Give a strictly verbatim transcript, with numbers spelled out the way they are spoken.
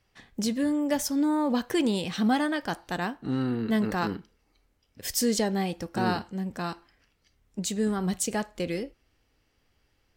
自分がその枠にはまらなかったら、うん、なんか、うんうん、普通じゃないとか、うん、なんか自分は間違ってる